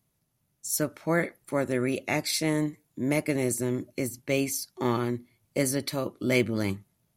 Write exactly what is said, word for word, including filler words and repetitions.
Support for the reaction mechanism is based on isotope labeling.